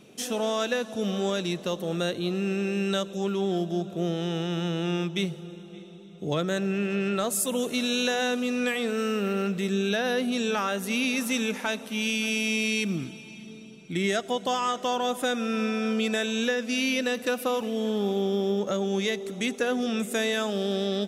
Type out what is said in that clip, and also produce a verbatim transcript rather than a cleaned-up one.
بشرى لكم ولتطمئن قلوبكم به وما النصر إلا من عند الله العزيز الحكيم ليقطع طرفا من الذين كفروا أو يكبتهم فينقلبوا